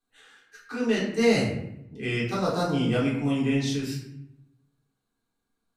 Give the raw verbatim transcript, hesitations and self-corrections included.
含めて、えーただ単にやみくもに練習す